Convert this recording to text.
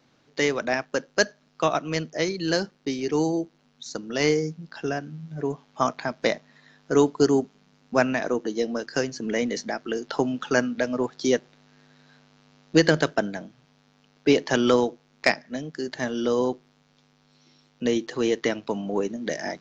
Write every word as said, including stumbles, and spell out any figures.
tê và đa bật bật có ọt miên ấy lớp vì rụp sầm lên khăn rụp họ thà bẹ rụp cứ rụpวันน่ะรูปเดี๋ยวยังมาเคยสำเร็จในสดับหรือทุ่มคลันดังรูปเจียดเวทตั้งแต่ปันนังเปียทะโลกกะนั่นคือทะโลกในทวีเตียงปมมวยนั่นได้